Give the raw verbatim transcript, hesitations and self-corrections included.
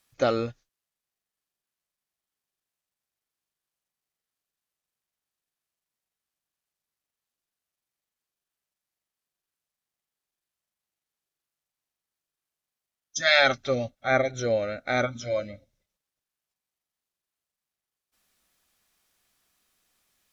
dal Certo, hai ragione, hai ragione.